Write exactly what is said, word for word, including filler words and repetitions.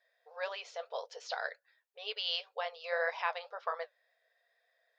really simple to start. Maybe when you're having performance